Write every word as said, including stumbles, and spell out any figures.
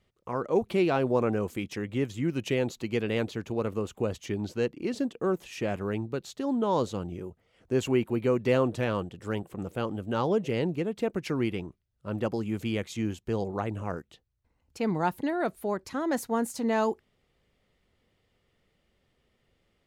Our OK I Want to Know feature gives you the chance to get an answer to one of those questions that isn't earth-shattering but still gnaws on you. This week we go downtown to drink from the fountain of knowledge and get a temperature reading. I'm W V X U's Bill Reinhart. Tim Ruffner of Fort Thomas wants to know,